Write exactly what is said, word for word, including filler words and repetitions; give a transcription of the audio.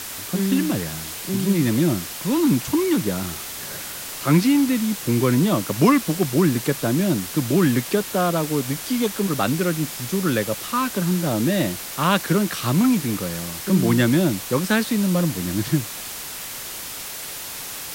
그건 틀린 음. 말이야. 무슨 얘기냐면 그거는 초능력이야. 당신들이 본 거는요. 그러니까 뭘 보고 뭘 느꼈다면 그 뭘 느꼈다라고 느끼게끔 만들어진 구조를 내가 파악을 한 다음에 아 그런 감흥이 든 거예요. 그럼 음. 뭐냐면 여기서 할 수 있는 말은 뭐냐면은